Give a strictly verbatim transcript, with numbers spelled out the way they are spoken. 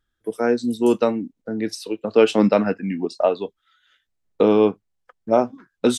bereisen, so, dann, dann geht es zurück nach Deutschland und dann halt in die U S A. Also, äh, ja, also